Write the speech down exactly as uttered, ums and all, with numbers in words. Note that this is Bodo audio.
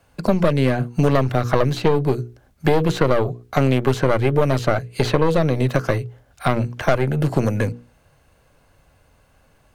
कम्पानिया मुलाम्फा खालामसेयावबो बे बोसोराव आंनि बोसोरारि बोनासआ एसेल' जानायनि थाखाय आं थारैनो दुखु मोनदों।